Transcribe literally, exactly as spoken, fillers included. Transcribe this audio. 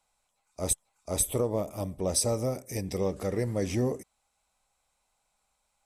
Es troba emplaçada entre el carrer Major i el carrer Major.